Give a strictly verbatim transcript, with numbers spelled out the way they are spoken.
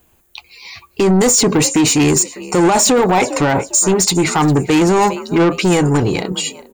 In this superspecies, the lesser whitethroat seems to be from the basal European lineage.